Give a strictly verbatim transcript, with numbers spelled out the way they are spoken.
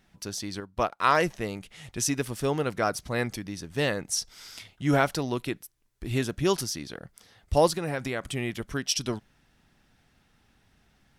to Caesar. But I think to see the fulfillment of God's plan through these events, you have to look at his appeal to Caesar. Paul's going to have the opportunity to preach to the